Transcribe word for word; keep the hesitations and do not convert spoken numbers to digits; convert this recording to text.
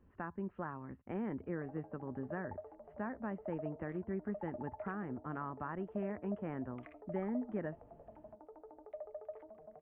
stopping flowers, and irresistible desserts. Start by saving thirty-three percent with Prime on all body care and candles. Then get a